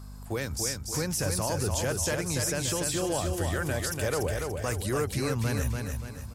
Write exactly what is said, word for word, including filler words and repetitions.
Quince. Quince. Quince has all the jet-setting essentials you'll want for your next getaway, like European linen,